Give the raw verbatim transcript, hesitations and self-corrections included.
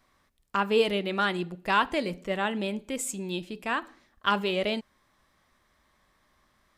Avere le mani bucate letteralmente significa avere